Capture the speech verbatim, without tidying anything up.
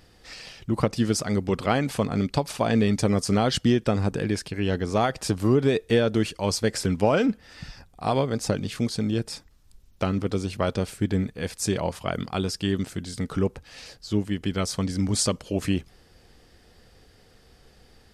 lukratives Angebot rein von einem Topverein, der international spielt, dann hat El-Iskiri ja gesagt, würde er durchaus wechseln wollen. Aber wenn es halt nicht funktioniert, dann wird er sich weiter für den F C aufreiben. Alles geben für diesen Club, so wie wir das von diesem Musterprofi